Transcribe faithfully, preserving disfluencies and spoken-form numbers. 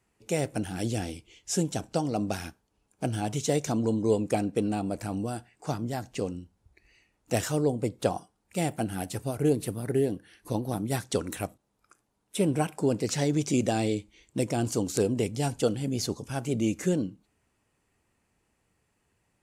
แก้ปัญหาใหญ่ซึ่งจับต้องลำบากปัญหาที่ใช้คำรวมๆกันเป็นนามธรรมว่าความยากจนแต่เขาลงไปเจาะแก้ปัญหาเฉพาะเรื่องเฉพาะเรื่องของความยากจนครับเช่นรัฐควรจะใช้วิธีใดในการส่งเสริมเด็กยากจนให้มีสุขภาพที่ดีขึ้น